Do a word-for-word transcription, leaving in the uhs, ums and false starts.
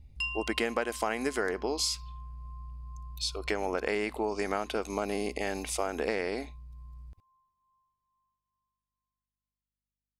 We'll begin by defining the variables. So again, we'll let A equal the amount of money in Fund A.